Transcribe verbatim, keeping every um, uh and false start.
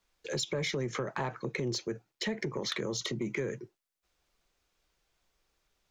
especially for applicants with technical skills, to be good.